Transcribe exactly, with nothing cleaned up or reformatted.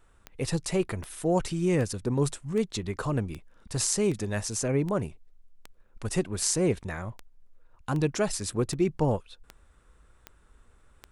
It had taken forty years of the most rigid economy to save the necessary money. But it was saved now, and the dresses were to be bought.